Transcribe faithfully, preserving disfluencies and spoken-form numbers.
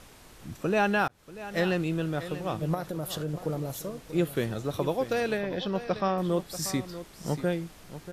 מפעלי ענק, אין להם אימייל מהחברה. ומה אתם מאפשרים לכולם לעשות? יפה, אז לחברות האלה יש לנו הבטחה מאוד בסיסית, אוקיי?